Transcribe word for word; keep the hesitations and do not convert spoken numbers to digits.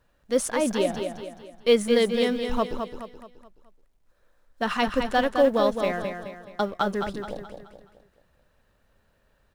This, this idea, idea is Libium Public, the hypothetical welfare of other people.